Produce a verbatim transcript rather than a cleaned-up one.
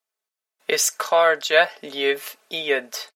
Is cáirde libh iad